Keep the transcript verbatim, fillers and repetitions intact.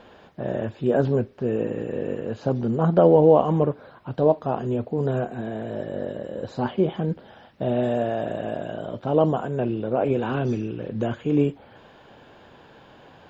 في أزمة سد النهضة، وهو أمر أتوقع أن يكون صحيحا طالما أن الرأي العام الداخلي